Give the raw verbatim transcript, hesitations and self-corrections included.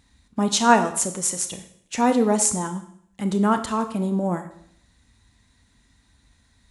"My child," said the sister, "try to rest now, and do not talk any more."